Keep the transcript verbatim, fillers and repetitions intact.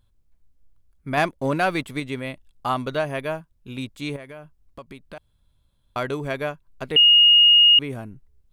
Ma'am ਉਹਨਾਂ ਵਿੱਚ ਵੀ ਜਿਵੇਂ ਅੰਬ ਦਾ ਹੈਗਾ, ਲੀਚੀ ਹੈਗਾ, ਪਪੀਤਾ, ਆੜੂ ਹੈਗਾ ਅਤੇ ਵੀ ਹਨ।